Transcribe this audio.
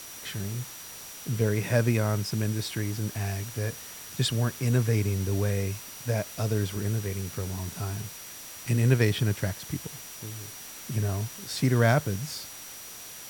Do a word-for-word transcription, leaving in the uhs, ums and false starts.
very heavy on some industries and ag that just weren't innovating the way that others were innovating for a long time. And innovation attracts people. Mm-hmm. You know, Cedar Rapids